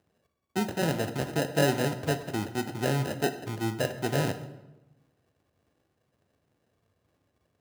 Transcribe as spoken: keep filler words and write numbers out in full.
This benefit must let go those properties which his own efforts can do best without.